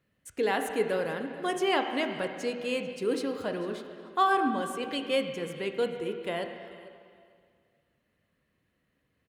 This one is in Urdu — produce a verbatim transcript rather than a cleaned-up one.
کلاس کے دوران مجھے اپنے بچے کے جوش و خروش اور موسیقی کے جذبے کو دیکھ کر